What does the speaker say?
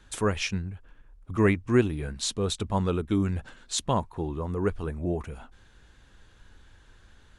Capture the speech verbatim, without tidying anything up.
freshened. A great brilliance burst upon the lagoon, sparkled on the rippling water.